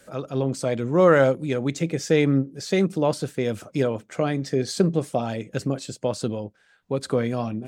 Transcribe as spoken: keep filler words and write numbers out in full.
alongside Aurora, you know, we take a same the same philosophy of, you know, of trying to simplify as much as possible what's going on.